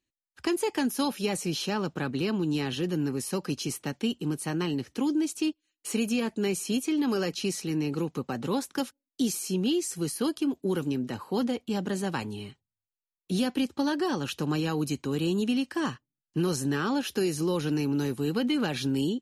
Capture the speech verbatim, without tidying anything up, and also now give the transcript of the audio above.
В конце концов, я освещала проблему неожиданно высокой частоты эмоциональных трудностей среди относительно малочисленной группы подростков из семей с высоким уровнем дохода и образования. Я предполагала, что моя аудитория невелика, но знала, что изложенные мной выводы важны